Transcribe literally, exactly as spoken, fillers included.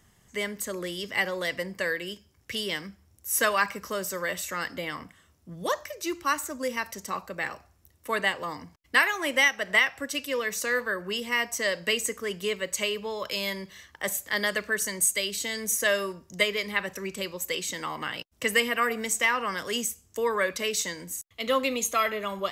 them to leave at eleven thirty p m so I could close the restaurant down. What could you possibly have to talk about for that long? Not only that, but that particular server, we had to basically give a table in a, another person's station so they didn't have a three table station all night because they had already missed out on at least four rotations. And don't get me started on what